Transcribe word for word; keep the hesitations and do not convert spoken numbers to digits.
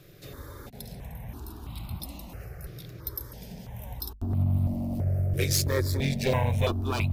They snatching these Jones up like